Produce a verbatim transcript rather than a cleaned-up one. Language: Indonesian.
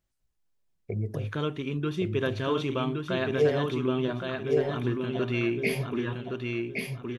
kayak gitu. Wih, kalau di Indo sih beda jauh sih Bang. Kayak misalnya dulu yang kayak ambil contoh di kuliah atau di kuliah